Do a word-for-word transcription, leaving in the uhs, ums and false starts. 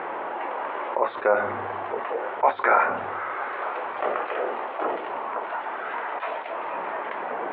Oscar. Oscar.